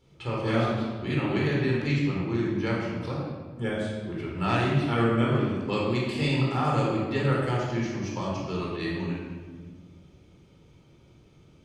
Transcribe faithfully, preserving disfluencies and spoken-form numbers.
tough lessons. Yeah. You know, we had the impeachment of William Jefferson Clinton. Yes. Which was not easy. I remember that. But we came out of, we did our constitutional responsibility, and when it